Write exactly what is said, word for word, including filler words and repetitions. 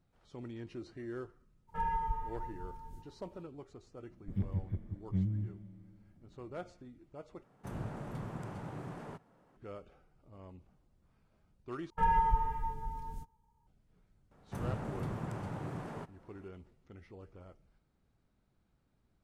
so many inches here or here, just something that looks aesthetically well and works for you. And so that's the that's what got um, thirty scrap wood. You put it in, finish it like that.